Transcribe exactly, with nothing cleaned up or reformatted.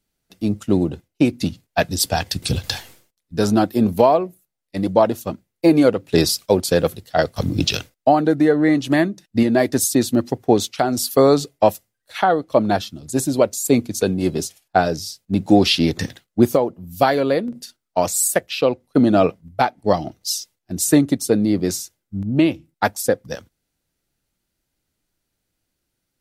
include Haiti at this particular time. It does not involve anybody from any other place outside of the CARICOM region. Under the arrangement, the United States may propose transfers of CARICOM nationals. This is what Saint Kitts and Nevis has negotiated without violent or sexual criminal backgrounds. And Saint Kitts and Nevis may accept them.